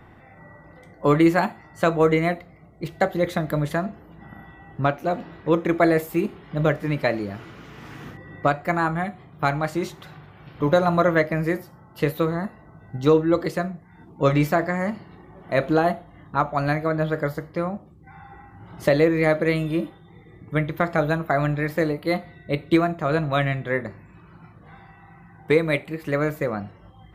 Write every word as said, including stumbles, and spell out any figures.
Odisha subordinate staff selection commission, मतलब वो triple S C ने भर्ती निकाली है। पद का नाम है pharmacist. Total number of vacancies छः सौ है। जॉब लोकेशन ओडिशा का है। अप्लाई आप ऑनलाइन के माध्यम से कर सकते हो। सैलरी यहाँ पे रहेंगी twenty five thousand five hundred से लेके eighty one thousand one hundred. पे मैट्रिक्स लेवल सेवन।